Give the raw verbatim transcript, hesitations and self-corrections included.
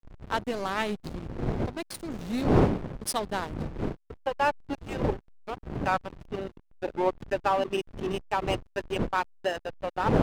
Adelaide, como é que surgiu o Saudade? O Saudade surgiu, pronto, estava no outro casal amigo que inicialmente fazia parte da, da Saudade,